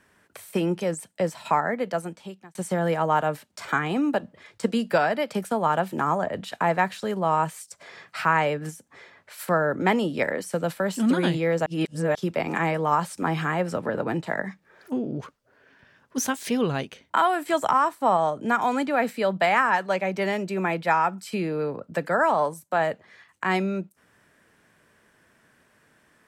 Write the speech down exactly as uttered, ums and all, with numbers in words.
think is is hard. It doesn't take necessarily a lot of time, but to be good, it takes a lot of knowledge. I've actually lost hives for many years. So the first oh, three nice. years I was keeping, I lost my hives over the winter. Ooh. What's that feel like? Oh, it feels awful. Not only do I feel bad, like I didn't do my job to the girls, but I'm